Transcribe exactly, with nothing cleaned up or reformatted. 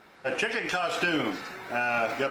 A chicken costume. Uh,